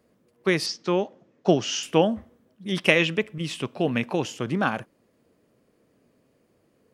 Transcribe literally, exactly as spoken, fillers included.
questo costo, il cashback visto come costo di marketing